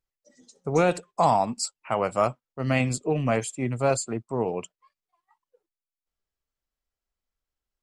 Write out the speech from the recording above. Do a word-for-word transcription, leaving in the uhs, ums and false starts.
The word "aunt", however, remains almost universally broad.